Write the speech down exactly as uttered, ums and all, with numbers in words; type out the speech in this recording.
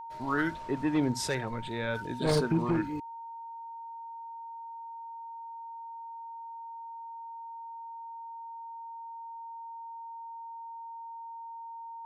root. It didn't even say how much he had. It just uh, said root.